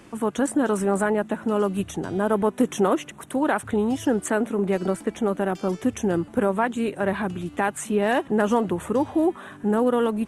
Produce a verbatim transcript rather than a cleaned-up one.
Nowoczesne rozwiązania technologiczne na robotyczność, która w Klinicznym Centrum Diagnostyczno-Terapeutycznym prowadzi rehabilitację narządów ruchu, neurologiczną,